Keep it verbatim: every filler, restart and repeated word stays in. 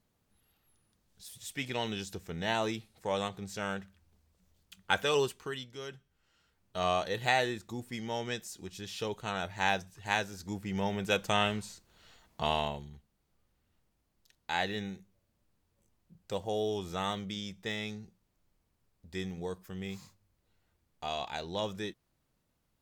speaking on just the finale, as far as I'm concerned, I thought it was pretty good. Uh, it had its goofy moments, which this show kind of has has its goofy moments at times. Um, I didn't. The whole zombie thing didn't work for me. Uh, I loved it.